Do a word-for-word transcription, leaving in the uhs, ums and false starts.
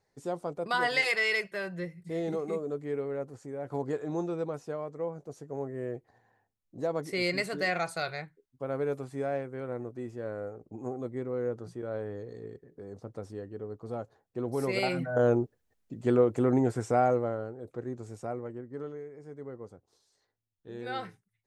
que sean Más fantásticas. alegre directamente. Sí, no, no, no quiero ver atrocidades. Como que el mundo es demasiado atroz, entonces como que ya para que, Sí, en si- eso si- tenés razón, ¿eh? para ver atrocidades veo las noticias. No, no quiero ver atrocidades eh, en fantasía, quiero ver cosas que los buenos Sí. ganan, que, que lo- que los niños se salvan, el perrito se salva, quiero, quiero leer ese tipo de cosas. Eh, No.